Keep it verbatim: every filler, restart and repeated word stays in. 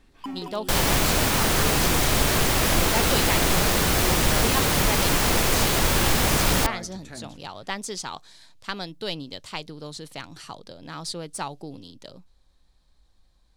你都可以感受到我在对待你，不要在给你钱当然是很重要的，但至少他们对你的态度都是非常好的，然后是会照顾你的。